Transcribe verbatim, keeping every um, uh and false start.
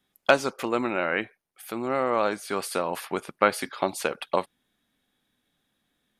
As a preliminary, familiarize yourself with the basic concept of